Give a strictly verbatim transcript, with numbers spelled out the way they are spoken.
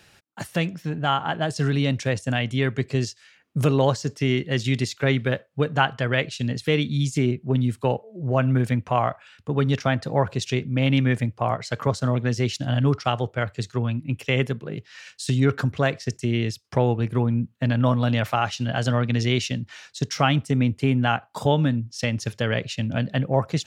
I think that, that that's a really interesting idea, because velocity, as you describe it, with that direction, it's very easy when you've got one moving part, but when you're trying to orchestrate many moving parts across an organization, and I know TravelPerk is growing incredibly, so your complexity is probably growing in a non-linear fashion as an organization. So trying to maintain that common sense of direction and, and orchestrate